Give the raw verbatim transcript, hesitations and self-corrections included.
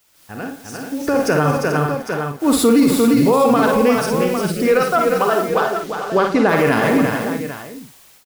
हैन स्कुटर चलाउ चलाउ चलाउ ओ सोली सोली म माथि नै छिटेर त मलाई वाकी लागेर आयो